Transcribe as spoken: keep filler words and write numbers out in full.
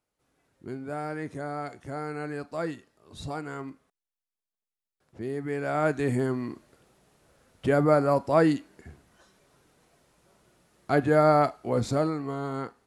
من ذلك كان لطي صنم في بلادهم جبل طي، أجا وسلمى